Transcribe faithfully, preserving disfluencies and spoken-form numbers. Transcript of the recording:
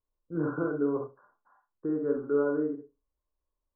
लो, ठीक है लो अभी।